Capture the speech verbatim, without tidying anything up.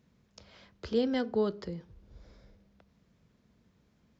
племя готы